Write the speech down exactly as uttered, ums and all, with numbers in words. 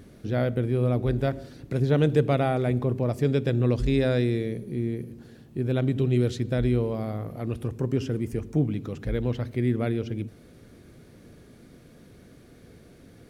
Ya he perdido la cuenta, precisamente para la incorporación de tecnología y, y, y del ámbito universitario a, a nuestros propios servicios públicos. Queremos adquirir varios equipos.